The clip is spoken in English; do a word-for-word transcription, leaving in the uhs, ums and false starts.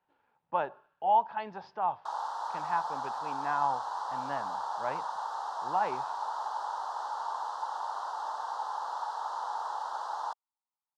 But all kinds of stuff can happen between now and then, right? Life